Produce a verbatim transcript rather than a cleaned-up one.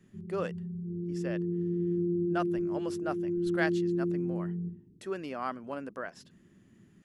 "Good," he said. "Nothing, almost nothing. Scratches, nothing more. Two in the arm and one in the breast."